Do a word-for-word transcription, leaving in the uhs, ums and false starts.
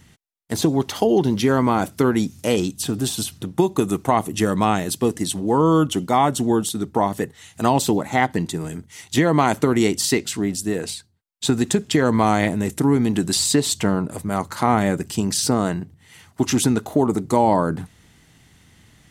And so we're told in Jeremiah thirty-eight, so this is the book of the prophet Jeremiah, it's both his words or God's words to the prophet and also what happened to him. Jeremiah thirty-eight six reads this, "So they took Jeremiah and they threw him into the cistern of Malchiah, the king's son, which was in the court of the guard.